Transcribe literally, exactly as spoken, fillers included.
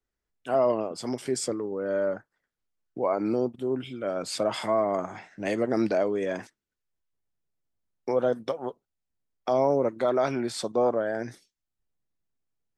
اه سمو فيصل و... وأنور دول الصراحة لعيبة جامدة أوي يعني. ورد... اه ورجعوا الأهلي للصدارة يعني.